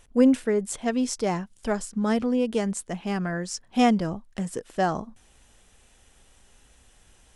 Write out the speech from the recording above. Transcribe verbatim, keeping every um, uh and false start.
Winfried's heavy staff thrust mightily against the hammer's handle as it fell.